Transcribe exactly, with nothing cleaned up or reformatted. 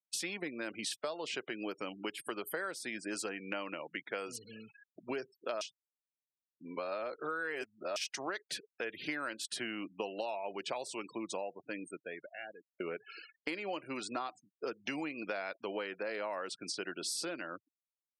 receiving them, he's fellowshipping with them, which for the Pharisees is a no-no, because mm-hmm. with uh, uh, strict adherence to the law, which also includes all the things that they've added to it, anyone who is not uh, doing that the way they are is considered a sinner.